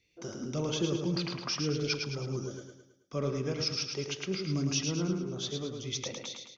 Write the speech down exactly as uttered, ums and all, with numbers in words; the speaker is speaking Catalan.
de la seva construcció és desconeguda, però diversos textos mencionen la seva existència.